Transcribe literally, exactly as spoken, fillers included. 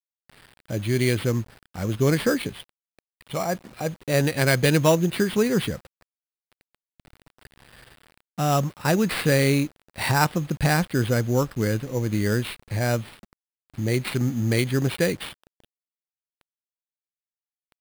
uh, Judaism, I was going to churches. So I, I've and and I've been involved in church leadership. Um, I would say half of the pastors I've worked with over the years have made some major mistakes.